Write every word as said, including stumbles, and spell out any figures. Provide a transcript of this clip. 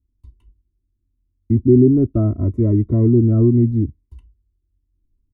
ìpele mẹ́ta àti àyíká olómi aró méjì.